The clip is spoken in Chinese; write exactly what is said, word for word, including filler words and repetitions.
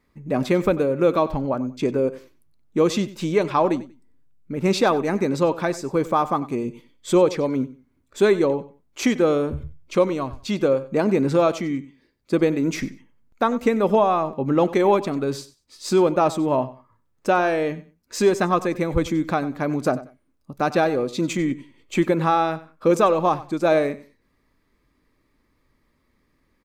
两千份的乐高童玩节的游戏体验好礼，每天下午两点的时候开始会发放给所有球迷，所以有去的球迷哦，记得两点的时候要去这边领取。当天的话，我们龙给我讲的斯文大叔哦，在四月三号这一天会去看开幕战，大家有兴趣去跟他合照的话，就在